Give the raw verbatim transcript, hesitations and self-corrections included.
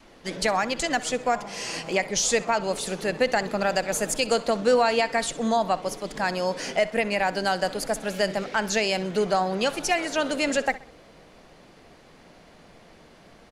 Działanie, czy na przykład, jak już padło wśród pytań Konrada Piaseckiego, to była jakaś umowa po spotkaniu premiera Donalda Tuska z prezydentem Andrzejem Dudą. Nieoficjalnie z rządu wiem, że tak